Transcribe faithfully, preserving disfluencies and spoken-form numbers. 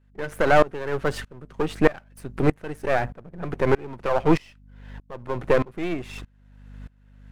يا اسطى القهوه دي غريبه فشخ، كان بتخش تلاقي ستمية فارس قاعد. طب يا جدعان بتعملوا ايه؟ ما بتروحوش؟ ما ب- ما بتعملوا فيش